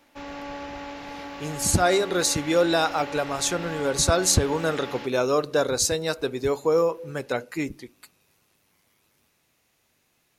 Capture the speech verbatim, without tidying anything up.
Inside recibió la aclamación universal según el recopilador de reseñas de videojuegos Metacritic.